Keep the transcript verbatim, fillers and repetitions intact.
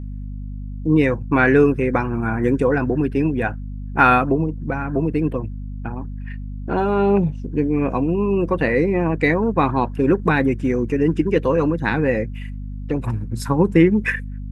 Nhiều mà lương thì bằng à, những chỗ làm bốn mươi tiếng một giờ, à, bốn mươi ba bốn mươi tiếng một tuần đó. Ờ, ông có thể à, kéo vào họp từ lúc ba giờ chiều cho đến chín giờ tối ông mới thả về, trong vòng sáu tiếng.